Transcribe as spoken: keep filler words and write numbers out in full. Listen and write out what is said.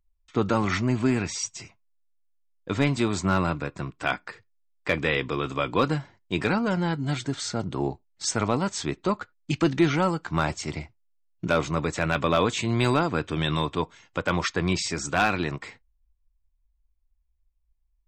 что должны вырасти. Венди узнала об этом так. Когда ей было два года, играла она однажды в саду, сорвала цветок и подбежала к матери. Должно быть, она была очень мила в эту минуту, потому что миссис Дарлинг